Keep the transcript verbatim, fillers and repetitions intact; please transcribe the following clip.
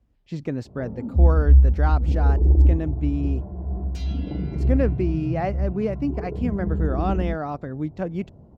She's going to spread the court, the drop shot. It's going to be, it's going to be, I, I, we, I think, I can't remember if we were on air or off air. We t- you